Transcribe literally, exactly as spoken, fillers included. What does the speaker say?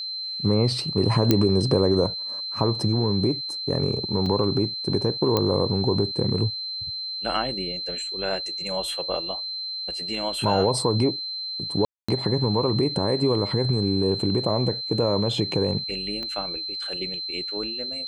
ماشي، الحادق بالنسبة لك ده حابب تجيبه من بيت، يعني من بره البيت بتاكل، ولا من جوه البيت تعمله؟ لا عادي، انت مش تقولها تديني وصفة بقى؟ الله، ما تديني وصفة ما يا هو عم. وصفة تجيب، تجيب حاجات من بره البيت عادي، ولا حاجات من ال... في البيت عندك كده ماشي الكلام؟ اللي ينفع من البيت خليه من البيت، واللي ما